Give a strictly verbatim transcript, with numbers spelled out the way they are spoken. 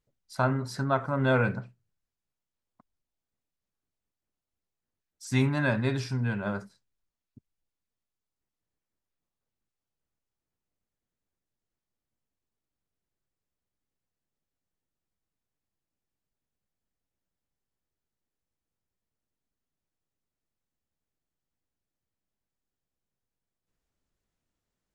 Sen, senin hakkında ne öğrenir? Zihnine, ne düşündüğünü, evet.